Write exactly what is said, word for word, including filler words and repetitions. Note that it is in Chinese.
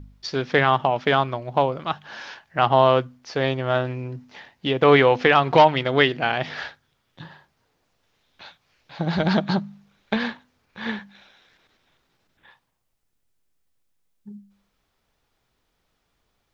是非常好、非常浓厚的嘛，然后所以你们也都有非常光明的未来。